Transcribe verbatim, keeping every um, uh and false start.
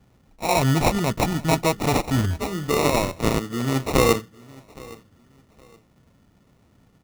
A musíme přijít na Tatrovku.